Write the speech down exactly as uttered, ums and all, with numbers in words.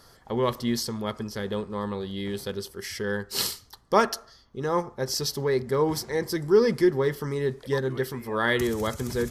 I will have to use some weapons I don't normally use, that is for sure. But, you know, that's just the way it goes. And it's a really good way for me to get a different variety of weapons out